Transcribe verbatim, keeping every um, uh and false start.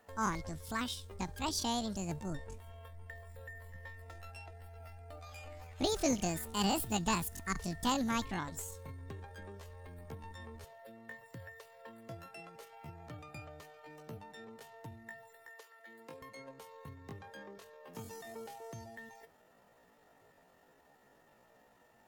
on to flush the fresh air into the booth. Pre-filters erase the dust up to ten microns.